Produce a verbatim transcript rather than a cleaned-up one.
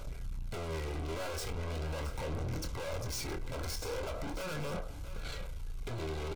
eh, llegar a ese nivel en el cual no te puedas decir no, que esté de la puta gana, eh,